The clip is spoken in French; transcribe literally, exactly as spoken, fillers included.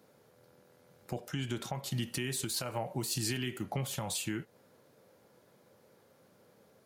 Pour plus de tranquillité, ce savant aussi zélé que consciencieux